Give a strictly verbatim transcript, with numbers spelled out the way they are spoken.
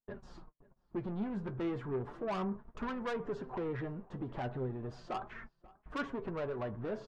We can use the Bayes rule form to rewrite this equation to be calculated as such. First, we can write it like this.